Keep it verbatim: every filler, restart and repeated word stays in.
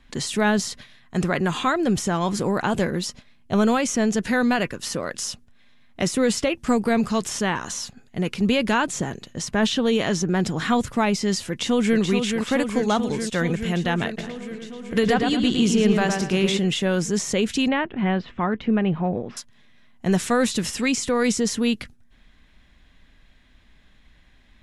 distress, and threaten to harm themselves or others, Illinois sends a paramedic of sorts. It's through a state program called S A S, and it can be a godsend, especially as the mental health crisis for children, for children reached critical children, levels children, during children, the pandemic. Children, children, but a W B E Z investigation shows this safety net has far too many holes. And the first of three stories this week,